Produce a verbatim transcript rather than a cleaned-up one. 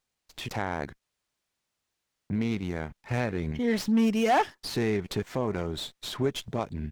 To tag. Media heading. Here's media. Save to photos. Switched button.